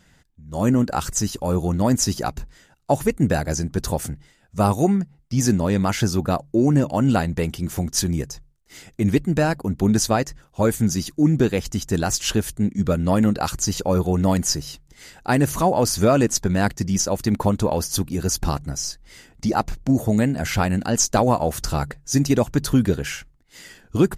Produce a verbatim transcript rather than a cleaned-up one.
neunundachtzig Euro neunzig ab. Auch Wittenberger sind betroffen. Warum diese neue Masche sogar ohne Online-Banking funktioniert? In Wittenberg und bundesweit häufen sich unberechtigte Lastschriften über neunundachtzig Euro neunzig. Eine Frau aus Wörlitz bemerkte dies auf dem Kontoauszug ihres Partners. Die Abbuchungen erscheinen als Dauerauftrag, sind jedoch betrügerisch. Rück